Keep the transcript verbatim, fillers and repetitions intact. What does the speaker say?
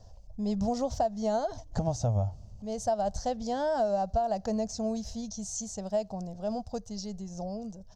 Mais bonjour Fabien. Comment ça va ? Mais ça va très bien, euh, à part la connexion Wi-Fi, qu'ici c'est vrai qu'on est vraiment protégé des ondes.